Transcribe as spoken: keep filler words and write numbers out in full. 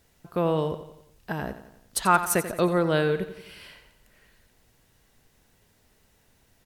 uh, toxic overload.